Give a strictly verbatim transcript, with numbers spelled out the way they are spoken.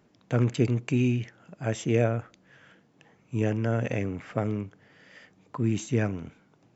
Tan Cheng Kee Aisyah Lyana and Fang Guixiang